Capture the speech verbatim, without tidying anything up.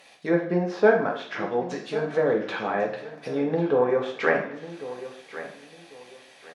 You have been so much troubled that you are very tired, and you need all your strength.